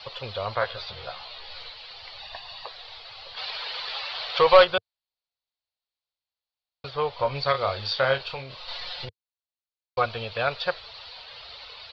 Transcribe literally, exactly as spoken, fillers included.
총장은 밝혔습니다. 조 바이든 검사가 이스라엘 총관 등에 대한 체포